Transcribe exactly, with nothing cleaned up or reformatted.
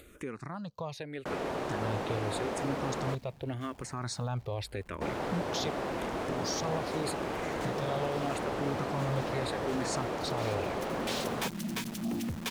Tiedot rannikkoasemilta. Tänään kello seitsemäntoista mitattuna Haapasaaressa lämpöasteita oli yksi. Pussalla siis etelä-lounaista tuulta kolme metriä sekunnissa Salolla.